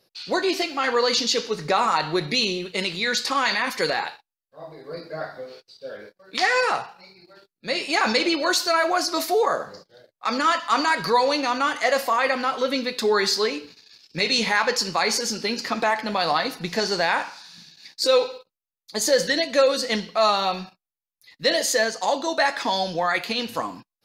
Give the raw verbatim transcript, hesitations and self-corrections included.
where do you think my relationship with God would be in a year's time after that? Probably right back where it started. Yeah. Maybe, yeah, maybe worse than I was before. Okay. I'm not, I'm not growing. I'm not edified. I'm not living victoriously. Maybe habits and vices and things come back into my life because of that. So it says, then it goes and um, then it says, I'll go back home where I came from.